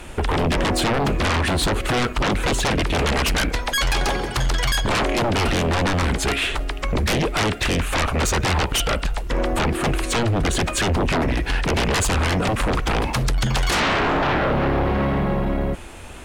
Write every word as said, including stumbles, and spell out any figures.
Kommunikation, Branchensoftware und Facility Management. Mark in Berlin neunundneunzig. Die I T-Fachmesse der Hauptstadt. Vom fünfzehnten bis siebzehnten Juli in der Messehallen am Fruchtturm.